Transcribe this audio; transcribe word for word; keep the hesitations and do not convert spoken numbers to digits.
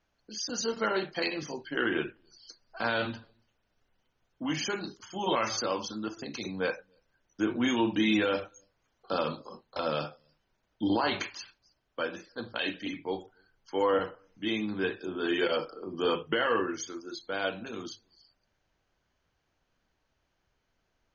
This is a very painful period, and we shouldn't fool ourselves into thinking that that we will be uh, uh, uh, liked by the by people for being the the uh, the bearers of this bad news.